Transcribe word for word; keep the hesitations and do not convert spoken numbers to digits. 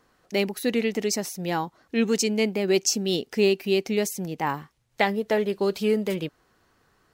내 목소리를 들으셨으며 울부짖는 내 외침이 그의 귀에 들렸습니다. 땅이 떨리고 뒤흔들림